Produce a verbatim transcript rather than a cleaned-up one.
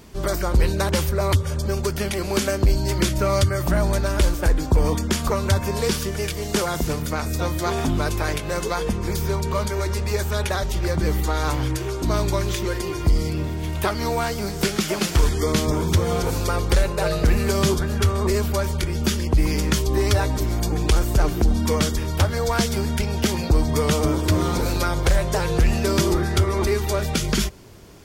I'm in the floor, don't go to me, Muna, Mini, me, Tom, my friend, when I answer the call. Congratulations, even though I suffer, suffer, but I never. You still call me when you do so that you get the far. Man, gon' surely mean. Tell me why you think him go go. My brother, no low. They for three days, they active, who must have forgot. Tell me why you think him go go. My brother, no low. They for